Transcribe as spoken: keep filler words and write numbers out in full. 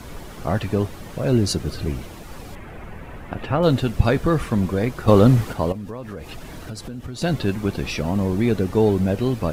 Article by Elizabeth Lee. A talented piper from Greg Cullen, Colin Broderick, has been presented with the Sean O'Riordan Gold Medal by